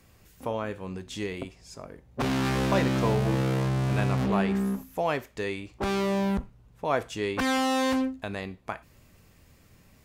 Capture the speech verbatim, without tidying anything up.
five on the G. So I play the chord and then I play five D, five G, and then back.